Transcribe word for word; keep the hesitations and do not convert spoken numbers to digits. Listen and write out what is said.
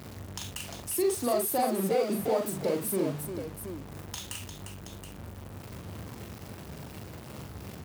six plus seven dey equal to thirteen.